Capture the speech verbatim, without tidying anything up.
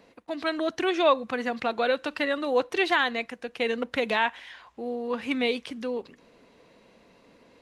comprando outro jogo, por exemplo. Agora eu tô querendo outro já, né? Que eu tô querendo pegar o remake do